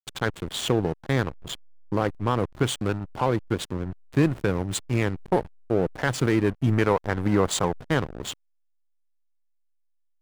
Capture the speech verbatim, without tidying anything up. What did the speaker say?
types of solar panels, like monocrystalline, polycrystalline, thin films, and P U F, or passivated emitter and Viersel panels.